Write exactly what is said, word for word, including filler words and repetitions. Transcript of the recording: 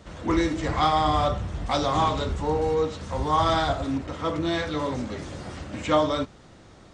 والاتحاد على هذا الفوز الرائع لمنتخبنا الاولمبي ان شاء الله.